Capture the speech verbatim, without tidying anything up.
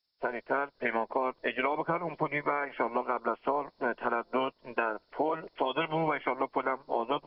سریعتر پیمانکار اجرا بکنه اون پلی و انشالله قبل از سال تردد در پل صادر بود و انشالله پلم آزاد